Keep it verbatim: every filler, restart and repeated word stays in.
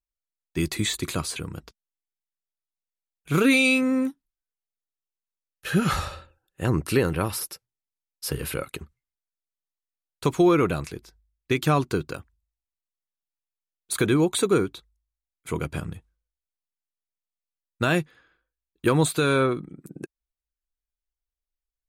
Det är tyst i klassrummet. Ring! Puh, äntligen rast, säger fröken. Ta på er ordentligt. Det är kallt ute. Ska du också gå ut? Frågar Penny. Nej, jag måste...